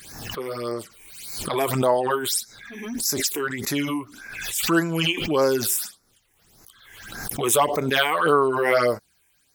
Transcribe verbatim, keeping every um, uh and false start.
uh, eleven dollars, mm-hmm. six thirty-two. Spring wheat was was up and down, or uh,